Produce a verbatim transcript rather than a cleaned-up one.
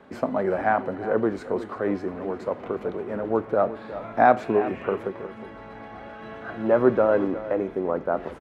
Something like that happened because everybody just goes crazy when it works out perfectly, and it worked out absolutely perfectly. I've never done anything like that before.